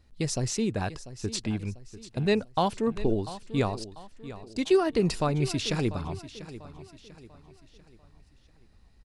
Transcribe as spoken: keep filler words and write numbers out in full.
Yes, I see that, said Stephen. And then, after a pause, he asked, Did you identify Missus Schallibaum?